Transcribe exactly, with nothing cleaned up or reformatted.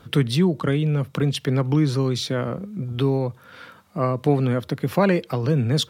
Тоді Україна, в принципі, наблизилася до повної автокефалії, але не